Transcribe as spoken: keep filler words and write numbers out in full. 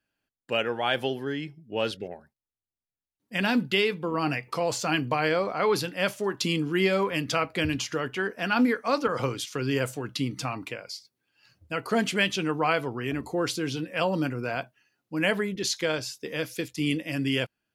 but a rivalry was born. And I'm Dave Baranek, call sign Bio. I was an F fourteen Rio and Top Gun instructor, and I'm your other host for the F fourteen Tomcast. Now, Crunch mentioned a rivalry, and of course, there's an element of that whenever you discuss the F fifteen and the F.